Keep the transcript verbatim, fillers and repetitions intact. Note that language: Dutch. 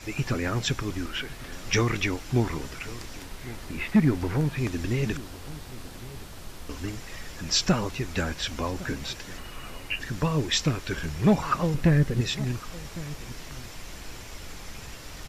de Italiaanse producer Giorgio Moroder. Die studio bevond zich in de benedenbuilding, een staaltje Duitse bouwkunst. Het gebouw staat er nog altijd en is nu